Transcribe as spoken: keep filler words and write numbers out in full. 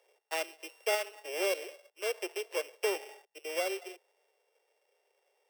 and it can well not to be contained to the world